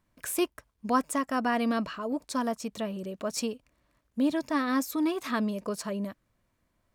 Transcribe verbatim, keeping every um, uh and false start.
एक सिक बच्चाका बारेमा भावुक चलचित्र हेरेपछि मेरो त आँसु नै थामिएको छैन।